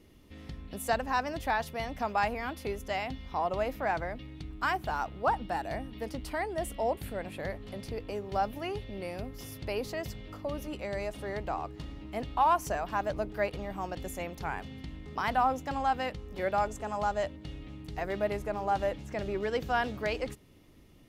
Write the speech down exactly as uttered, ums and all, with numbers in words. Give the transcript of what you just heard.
Instead of having the trash man come by here on Tuesday, hauled away forever, I thought what better than to turn this old furniture into a lovely, new, spacious, cozy area for your dog, and also have it look great in your home at the same time. My dog's gonna love it, your dog's gonna love it, everybody's gonna love it. It's gonna be really fun, great experience.